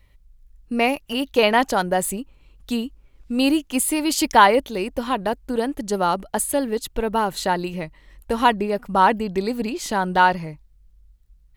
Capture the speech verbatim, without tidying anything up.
ਮੈਂ ਇਹ ਕਹਿਣਾ ਚਾਹੁੰਦਾ ਸੀ ਕੀ ਮੇਰੀ ਕਿਸੇ ਵੀ ਸ਼ਿਕਾਇਤ ਲਈ ਤੁਹਾਡਾ ਤੁਰੰਤ ਜਵਾਬ ਅਸਲ ਵਿੱਚ ਪ੍ਰਭਾਵਸ਼ਾਲੀ ਹੈ। ਤੁਹਾਡੀ ਅਖ਼ਬਾਰ ਦੀ ਡਿਲੀਵਰੀ ਸ਼ਾਨਦਾਰ ਹੈ।